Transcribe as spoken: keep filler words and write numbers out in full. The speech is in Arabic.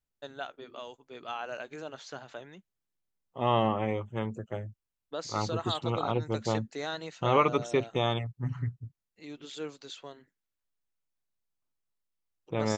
لا، بيبقى بيبقى على الأجهزة نفسها، فاهمني. اه ايوه فهمتك ايوه. بس انا ما الصراحة كنتش م- أعتقد إن عارف أنت مكان. كسبت يعني، ف انا برضه كسبت يعني. you deserve this one. بس تمام.